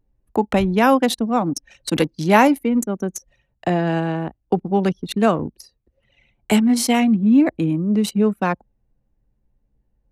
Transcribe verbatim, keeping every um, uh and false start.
Kom bij jouw restaurant, zodat jij vindt dat het uh, op rolletjes loopt. En we zijn hierin dus heel vaak